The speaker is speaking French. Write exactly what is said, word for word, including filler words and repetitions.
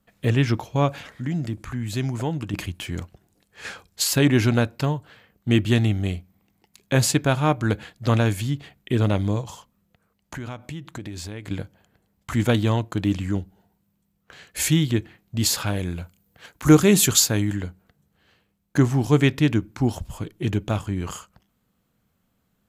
Elle est, je crois, l'une des plus émouvantes de l'écriture. Saül et Jonathan, mes bien-aimés, inséparables dans la vie et dans la mort, plus rapides que des aigles, plus vaillants que des lions. Filles d'Israël, pleurez sur Saül, que vous revêtez de pourpre et de parure.